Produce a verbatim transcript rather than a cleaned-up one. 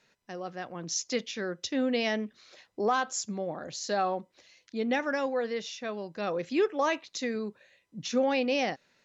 I love that one. Stitcher, TuneIn, lots more. So you never know where this show will go. If you'd like to join in